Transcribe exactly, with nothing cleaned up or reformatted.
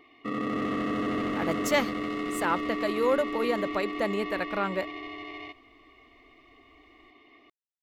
அடச்சே, சாப்பிட்ட கையோட போய் அந்த பைப் தண்ணியை திறக்கறாங்க.